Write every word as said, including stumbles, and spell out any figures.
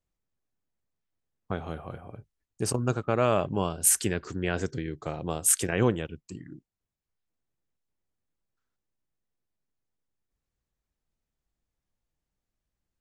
はいはいはいはい。で、その中から、まあ、好きな組み合わせというか、まあ、好きなようにやるっていう。